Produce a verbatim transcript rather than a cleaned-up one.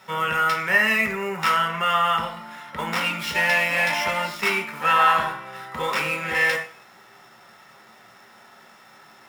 עולמנו המר, אומרים שיש עוד תקווה, קוראים ל...